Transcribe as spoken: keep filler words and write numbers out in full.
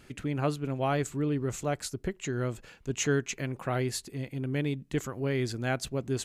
between husband and wife really reflects the picture of the church and Christ in, in many different ways, and that's what this